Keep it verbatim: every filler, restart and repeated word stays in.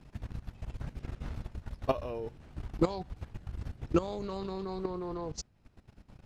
Uh-oh. No. No, no, no, no, no, no, no.